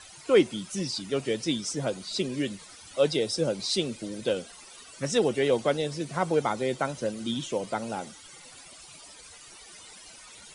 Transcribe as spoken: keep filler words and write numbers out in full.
对比自己，就觉得自己是很幸运，而且是很幸福的。可是我觉得有关键是，他不会把这些当成理所当然。